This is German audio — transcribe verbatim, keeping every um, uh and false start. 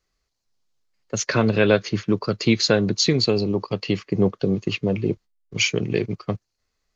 Das kann relativ lukrativ sein, beziehungsweise lukrativ genug, damit ich mein Leben schön leben kann.